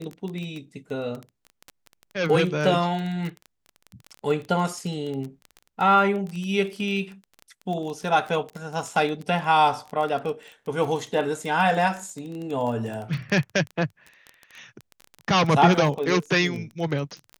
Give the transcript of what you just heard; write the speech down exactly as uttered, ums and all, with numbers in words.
política. É Ou verdade. então, ou então assim, ai, um dia que, tipo, sei lá, que eu ela saiu do terraço pra olhar, pra eu, pra eu ver o rosto dela e dizer assim, ah, ela é assim, olha. Calma, Sabe? Uma perdão, coisa eu tenho um assim. momento.